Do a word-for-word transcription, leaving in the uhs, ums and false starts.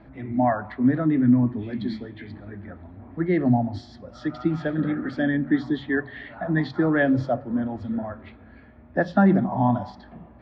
in March when they don't even know what the legislature is going to give them. We gave them almost, what, sixteen, seventeen percent increase this year, and they still ran the supplementals in March. That's not even honest.